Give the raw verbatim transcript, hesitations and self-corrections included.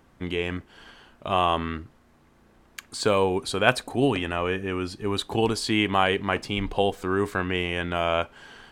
game. Um, so so that's cool. You know, it, it was it was cool to see my my team pull through for me, and uh,